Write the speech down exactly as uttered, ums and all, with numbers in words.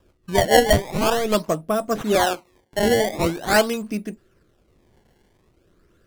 Yaon ang araw ng pagpapasya o ay aming titip